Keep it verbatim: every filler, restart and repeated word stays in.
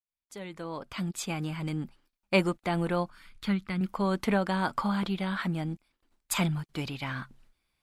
절도 당치 아니하는 애굽 땅으로 결단코 들어가 거하리라 하면 잘못되리라.